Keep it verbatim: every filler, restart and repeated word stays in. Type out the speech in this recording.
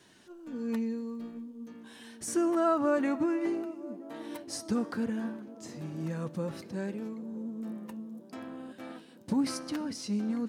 Слова любви сто крат я повторю. Пусть осенью